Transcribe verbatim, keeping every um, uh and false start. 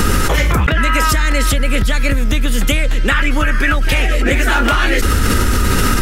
Niggas shine and shit, niggas jacking if niggas was dead, Naughty would've been okay. Niggas not lying.